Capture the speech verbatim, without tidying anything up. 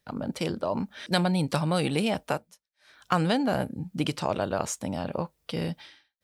ja, men till dem. När man inte har möjlighet att använda digitala lösningar. Och